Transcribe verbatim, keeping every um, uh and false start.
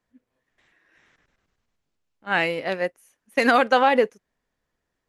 Ay evet. Seni orada var ya tut.